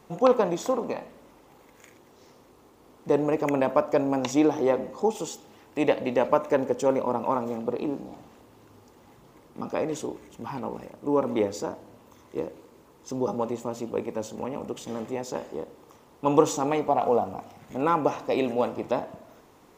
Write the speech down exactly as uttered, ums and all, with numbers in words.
kumpulkan di surga. Dan mereka mendapatkan manzilah yang khusus, tidak didapatkan kecuali orang-orang yang berilmu. Maka ini subhanallah ya, luar biasa ya, sebuah motivasi bagi kita semuanya untuk senantiasa ya membersamai para ulama, menambah keilmuan kita